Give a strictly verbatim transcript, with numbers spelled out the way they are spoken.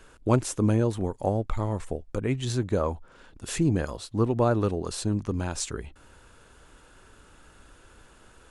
Once the males were all-powerful, but ages ago, the females, little by little, assumed the mastery.